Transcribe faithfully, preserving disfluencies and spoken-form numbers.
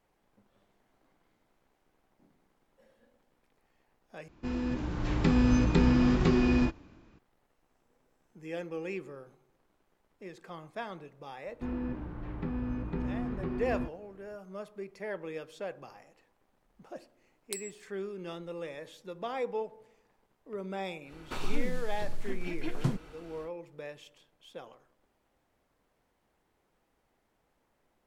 The unbeliever is confounded by it, and the devil uh, must be terribly upset by it. But it is true nonetheless. The Bible remains, year after year, the world's best seller.